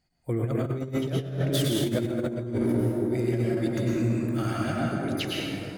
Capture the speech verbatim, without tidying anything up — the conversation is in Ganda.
olwo n'olwejja tusuubira okubeera bitimu ana buli kimu.